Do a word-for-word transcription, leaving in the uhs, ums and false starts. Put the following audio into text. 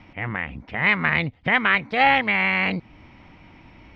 Come on, come on, come on, come on.